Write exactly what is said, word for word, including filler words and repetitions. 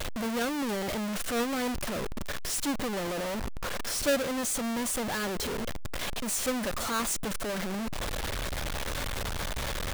The young man in the fur-lined coat, stooping a little, stood in a submissive attitude, his finger clasped before him.